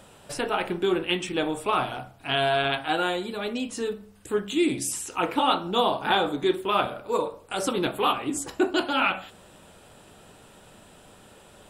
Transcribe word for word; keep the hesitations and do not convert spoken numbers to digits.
I said that I can build an entry-level flyer, uh, and I, you know, I need to produce. I can't not have a good flyer. Well, uh, something that flies.